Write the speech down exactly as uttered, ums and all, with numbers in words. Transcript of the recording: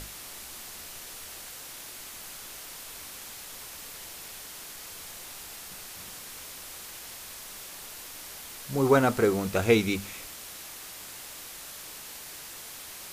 Muy buena pregunta, Heidi.